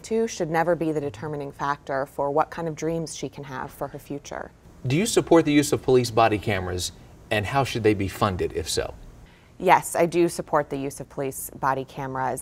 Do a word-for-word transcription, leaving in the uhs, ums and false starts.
Two should never be the determining factor for what kind of dreams she can have for her future. Do you support the use of police body cameras, and how should they be funded, if so? Yes, I do support the use of police body cameras.